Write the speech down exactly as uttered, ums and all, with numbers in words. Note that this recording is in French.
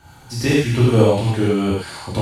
plutôt que, en tant que, en tant